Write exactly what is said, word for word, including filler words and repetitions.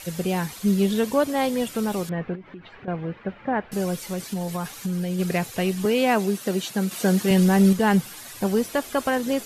ноября. Ежегодная международная туристическая выставка открылась восьмого ноября в Тайбэе, в выставочном центре Наньган. Выставка продлится